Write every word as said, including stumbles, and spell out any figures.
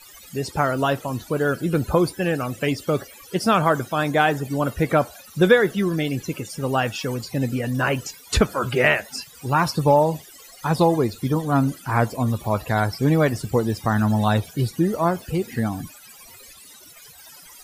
This Pirate Life on Twitter. We've been posting it on Facebook. It's not hard to find, guys. If you want to pick up the very few remaining tickets to the live show, it's going to be a night to forget. Last of all, as always, we don't run ads on the podcast. The only way to support This Paranormal Life is through our Patreon.